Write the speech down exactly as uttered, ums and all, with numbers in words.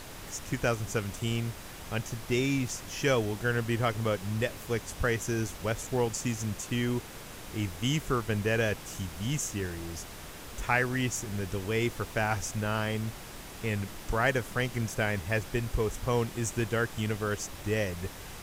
It's two thousand seventeen. On today's show, we're going to be talking about Netflix prices, Westworld Season two, a V for Vendetta T V series, Tyrese and the delay for Fast nine, and Bride of Frankenstein has been postponed. Is the Dark Universe dead?